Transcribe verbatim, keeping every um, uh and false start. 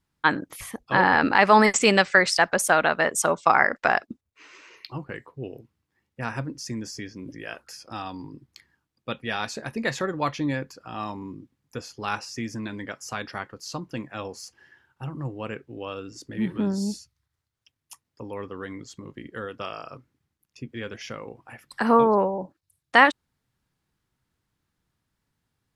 month. Oh. Um, I've only seen the first episode of it so far, but okay, cool. Yeah, I haven't seen the seasons yet. Um, but yeah, I, I think I started watching it um, this last season and then got sidetracked with something else. I don't know what it was. Maybe mm-hmm. it was the Lord of the Rings movie or the the other show. I, oh, that